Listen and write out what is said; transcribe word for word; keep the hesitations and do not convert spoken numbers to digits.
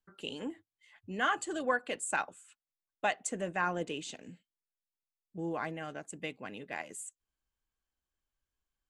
working, not to the work itself, but to the validation. Ooh, I know that's a big one, you guys.